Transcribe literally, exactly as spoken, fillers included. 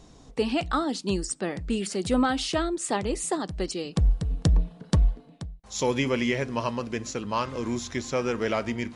हैं आज न्यूज पर पीर से जुमा शाम साढ़े सात बजे। सऊदी वली अहद मोहम्मद बिन सलमान और रूस के सदर व्लादिमीर